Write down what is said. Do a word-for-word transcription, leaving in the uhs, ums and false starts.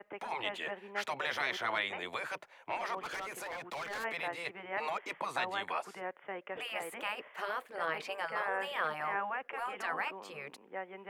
Помните, что ближайший аварийный выход может находиться не только впереди, но и позади вас. The escape path lighting along the aisle will direct you